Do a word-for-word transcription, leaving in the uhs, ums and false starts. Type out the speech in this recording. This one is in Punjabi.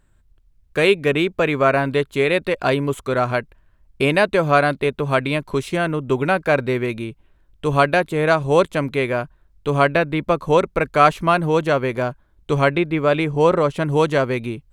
ਕਈ ਗ਼ਰੀਬ ਪਰਿਵਾਰਾਂ ਦੇ ਚਿਹਰੇ ਤੇ ਆਈ ਮੁਸਕਰਾਹਟ ਇਨ੍ਹਾਂ ਤਿਉਹਾਰਾਂ ਤੇ ਤੁਹਾਡੀਆਂ ਖੁਸ਼ੀਆਂ ਨੂੰ ਦੁੱਗਣਾ ਕਰ ਦੇਵੇਗੀ, ਤੁਹਾਡਾ ਚਿਹਰਾ ਹੋਰ ਚਮਕੇਗਾ, ਤੁਹਾਡਾ ਦੀਪਕ ਹੋਰ ਪ੍ਰਕਾਸ਼ਮਾਨ ਹੋ ਜਾਵੇਗਾ, ਤੁਹਾਡੀ ਦੀਵਾਲੀ ਹੋਰ ਰੌਸ਼ਨ ਹੋ ਜਾਵੇਗੀ।